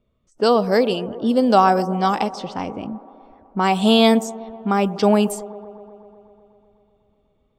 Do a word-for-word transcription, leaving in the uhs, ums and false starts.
still hurting even though I was not exercising. My hands, my joints,